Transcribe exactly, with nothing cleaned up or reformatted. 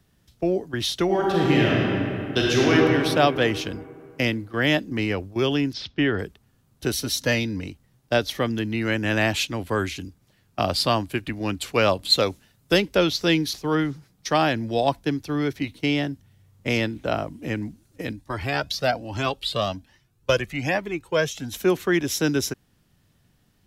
For restore to him the joy of your salvation, and grant me a willing spirit to sustain me. That's from the New International Version, uh, Psalm fifty-one twelve. So think those things through. Try and walk them through if you can, and um, and and perhaps that will help some. But if you have any questions, feel free to send us